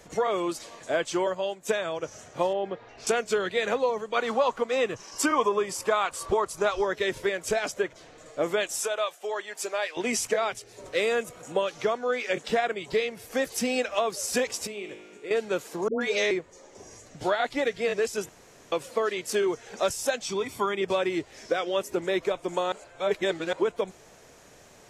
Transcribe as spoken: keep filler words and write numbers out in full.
Pros at your hometown home center. Again, hello everybody. Welcome in to the Lee Scott Sports Network. A fantastic event set up for you tonight. Lee Scott and Montgomery Academy. Game fifteen of sixteen in the three A bracket. Again, this is of thirty-two, essentially for anybody that wants to make up the mind. Again, with the